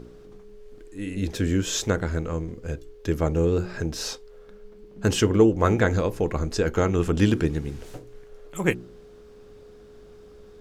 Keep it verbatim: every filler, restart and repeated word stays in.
i interviews snakker han om, at det var noget, hans, hans psykolog mange gange havde opfordret ham til at gøre noget for lille Benjamin. Okay.